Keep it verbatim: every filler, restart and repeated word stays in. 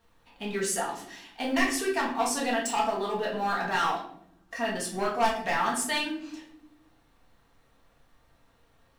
and yourself. And next week, I'm also going to talk a little bit more about kind of this work-life balance thing.